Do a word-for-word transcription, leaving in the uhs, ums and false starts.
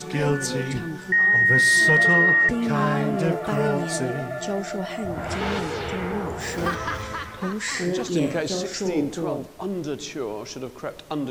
guilty of a subtle kind of cruelty. 教授汉语经验中老师，同时也教授。